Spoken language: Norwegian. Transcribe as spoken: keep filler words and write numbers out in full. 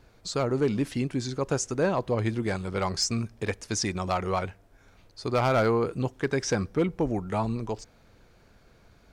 så er det veldig fint hvis du skal teste det, at du har hydrogenleveransen rett ved siden av der du er. Så det her er jo nok et eksempel på hvordan godt